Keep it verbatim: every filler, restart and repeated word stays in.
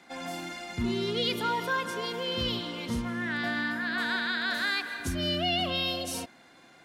一座座金山。